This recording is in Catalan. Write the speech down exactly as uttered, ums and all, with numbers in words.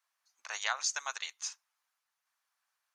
Reials de Madrid.